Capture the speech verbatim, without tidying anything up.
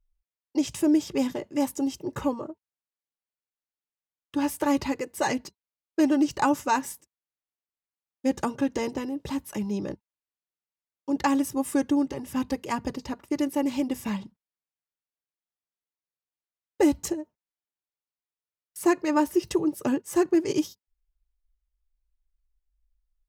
Nicht für mich wäre, wärst du nicht im Kummer. Du hast drei Tage Zeit. Wenn du nicht aufwachst, wird Onkel Dan deinen Platz einnehmen. Und alles, wofür du und dein Vater gearbeitet habt, wird in seine Hände fallen. Bitte. Sag mir, was ich tun soll. Sag mir, wie ich...